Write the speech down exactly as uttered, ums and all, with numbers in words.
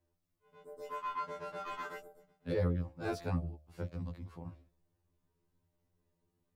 There we go. That's kind of the effect I'm looking for.